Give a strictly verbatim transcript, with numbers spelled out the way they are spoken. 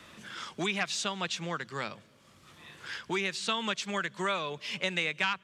We have so much more to grow. We have so much more to grow in the agape